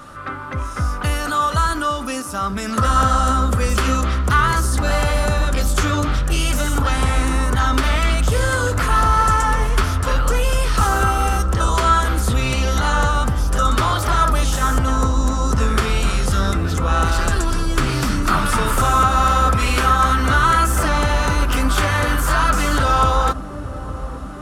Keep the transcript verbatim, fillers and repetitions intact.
And all I know is I'm in love with you. I swear it's true, even when I make you cry. But we hurt the ones we love the most. I wish I knew the reasons why. I'm so far beyond my second chance. I've been lost.